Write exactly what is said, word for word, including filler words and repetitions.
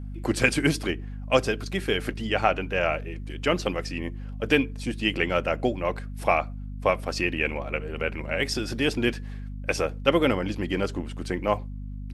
kunne tage til Østrig og tage på skiferie, fordi jeg har den der øh, Johnson-vaccine, og den synes de ikke længere, der er god nok fra, fra, fra sjette januar, eller hvad det nu er, ikke? Så, så det er sådan lidt, altså, der begynder man ligesom igen at skulle, skulle tænke, nå,